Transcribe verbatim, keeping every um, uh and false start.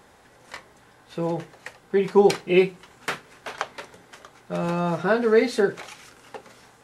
So, pretty cool, eh? Uh, hand eraser.